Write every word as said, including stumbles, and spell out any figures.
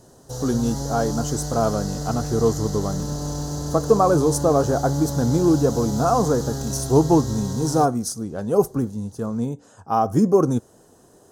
ovplyvniť aj naše správanie a naše rozhodovanie. Faktom ale zostáva, že ak by sme my ľudia boli naozaj takí slobodní, nezávislí a neovplyvniteľní a výborní